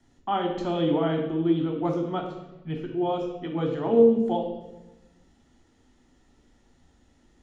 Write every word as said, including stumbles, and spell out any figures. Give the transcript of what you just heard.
I tell you, I believe it wasn't much, and if it was, it was your own fault.